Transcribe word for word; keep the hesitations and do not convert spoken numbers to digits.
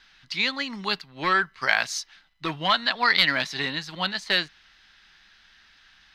dealing with WordPress, the one that we're interested in is the one that says